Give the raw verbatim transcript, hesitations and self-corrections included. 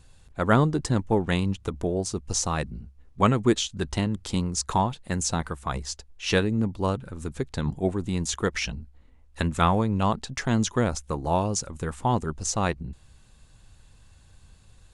Around the temple ranged the bulls of Poseidon, one of which the ten kings caught and sacrificed, shedding the blood of the victim over the inscription, and vowing not to transgress the laws of their father Poseidon.